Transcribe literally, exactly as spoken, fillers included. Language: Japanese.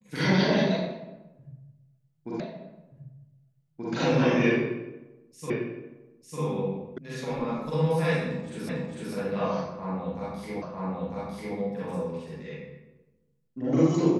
お互いで。そう。で、しかもなんか子供サイズに特注された、あの、楽器を、あの、楽器を持ってわざわざ来てて、なるほど。